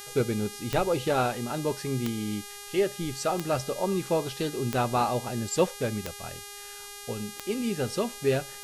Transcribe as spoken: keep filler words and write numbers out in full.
benutzt. Ich habe euch ja im Unboxing die Creative Sound Blaster Omni vorgestellt und da war auch eine Software mit dabei. Und in dieser Software